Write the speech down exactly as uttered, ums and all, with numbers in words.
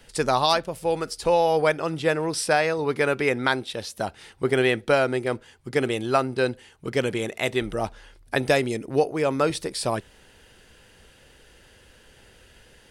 to the High Performance Tour went on general sale. We're going to be in Manchester. We're going to be in Birmingham. We're going to be in London. We're going to be in Edinburgh. And Damien, what we are most excited